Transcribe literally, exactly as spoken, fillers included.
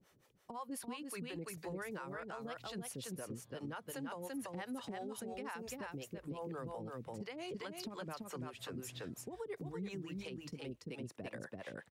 All this week, All this we've, week been we've been exploring our election, election system, system, the nuts, the and, bolts, and bolts, and the holes and, and gaps, gaps that make it vulnerable. vulnerable. Today, Today let's talk, let's about, talk solutions. about solutions. What would it what really, really take, take to make things better? better?